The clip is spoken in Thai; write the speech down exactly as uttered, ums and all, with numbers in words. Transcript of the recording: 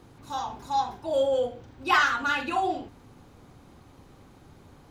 ของของกูอย่ามายุ่ง